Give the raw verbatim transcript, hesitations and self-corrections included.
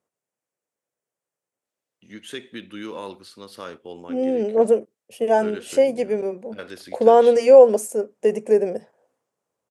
yüksek bir duyu algısına sahip olman Hımm, o gerekiyor. za ş Öyle yani, şey söyleyeyim gibi yani, mi bu? perdesi gitmek Kulağının için. iyi olması dedikleri mi?